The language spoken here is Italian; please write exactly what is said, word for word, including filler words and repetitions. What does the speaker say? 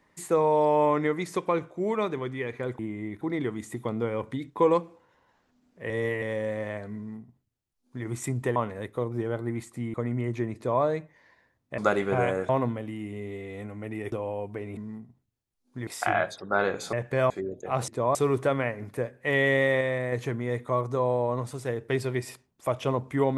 visto- ne ho visto qualcuno, devo dire che alcuni, alcuni li ho visti quando ero piccolo, e, mm, li ho visti in televisione, ricordo di averli visti con i miei genitori, eh, Da rivedere. però non me li, non me li ricordo benissimo. Li ho visti, Eh, sono belle, sono eh, però figate. ass- assolutamente. E, cioè, mi ricordo, non so se penso che si facciano più o